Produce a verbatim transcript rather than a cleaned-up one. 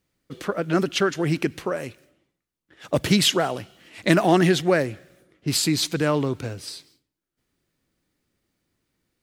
another church where he could pray, a peace rally. And on his way, he sees Fidel Lopez.